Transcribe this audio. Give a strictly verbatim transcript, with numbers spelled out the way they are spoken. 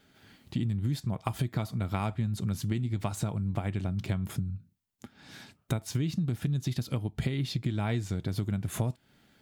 die in den Wüsten Nordafrikas und Arabiens um das wenige Wasser- und Weideland kämpfen. Dazwischen befindet sich das europäische Geleise, der sogenannte Fort,